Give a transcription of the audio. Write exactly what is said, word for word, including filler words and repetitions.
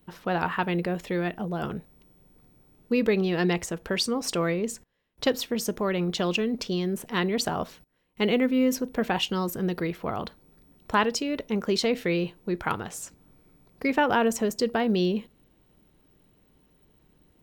without having to go through it alone. We bring you a mix of personal stories, tips for supporting children, teens, and yourself, and interviews with professionals in the grief world. Platitude and cliche-free, we promise. Grief Out Loud is hosted by me,